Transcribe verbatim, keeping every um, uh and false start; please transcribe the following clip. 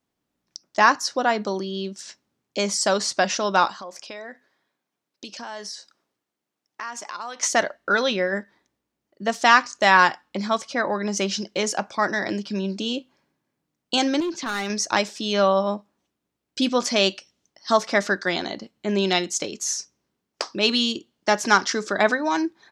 That's what I believe is so special about healthcare, because as Alex said earlier, the fact that a healthcare organization is a partner in the community, and many times I feel people take healthcare for granted in the United States. Maybe that's not true for everyone,